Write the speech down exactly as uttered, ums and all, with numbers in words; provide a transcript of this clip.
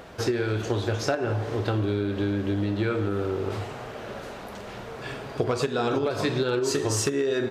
C'est euh, transversal en termes de, de, de médium. Euh, pour passer de l'un à l'autre. C'est